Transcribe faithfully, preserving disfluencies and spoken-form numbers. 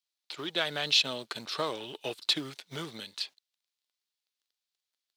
Three-dimensional control of tooth movement.